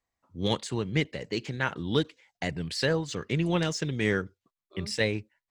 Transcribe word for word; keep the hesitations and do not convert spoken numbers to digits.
want to admit that. They cannot look at themselves or anyone else in the mirror and say,